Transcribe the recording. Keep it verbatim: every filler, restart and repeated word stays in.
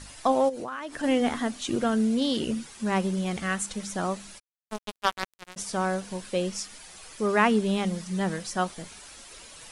Oh, why couldn't it have chewed on me? Raggedy Ann asked herself, with a sorrowful face, for Raggedy Ann was never selfish.